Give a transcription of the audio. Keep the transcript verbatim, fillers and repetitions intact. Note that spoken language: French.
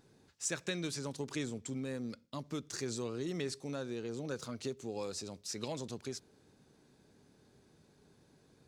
Certaines de ces entreprises ont tout de même un peu de trésorerie, mais est-ce qu'on a des raisons d'être inquiet pour ces, ces grandes entreprises ?